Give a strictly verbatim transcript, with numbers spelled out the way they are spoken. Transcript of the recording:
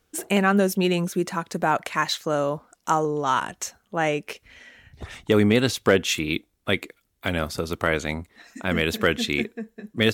And on those meetings, we talked about cash flow a lot. Like, yeah, we made a spreadsheet. Like, I know, so surprising. I made a spreadsheet. made a